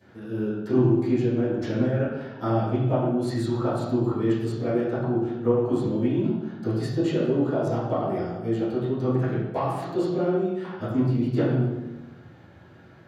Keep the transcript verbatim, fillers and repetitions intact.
trúbky, že majú džemer a vypalujú si z ucha vzduch, vieš, to spravia takú robku z novín, to ti strčia do ucha a zapália, vieš, a to ti to robí také paf, to spraví a tým ti vyťahnú